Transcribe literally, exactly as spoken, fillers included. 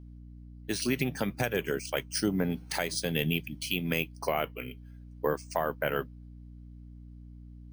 His leading competitors like Truman, Tyson, and even teammate Gladwin were far better.